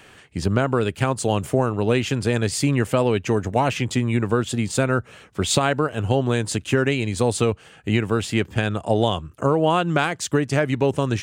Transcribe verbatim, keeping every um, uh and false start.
He's a member of the Council on Foreign Relations and a senior fellow at George Washington University Center for Cyber and Homeland Security, and he's also a University of Penn alum. Erwan, Max, great to have you both on the show.